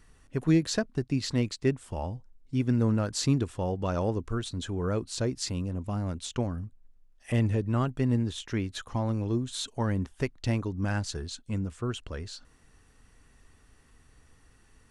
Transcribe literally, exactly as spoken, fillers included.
If we accept that these snakes did fall, even though not seen to fall by all the persons who were out sightseeing in a violent storm, and had not been in the streets crawling loose or in thick tangled masses in the first place,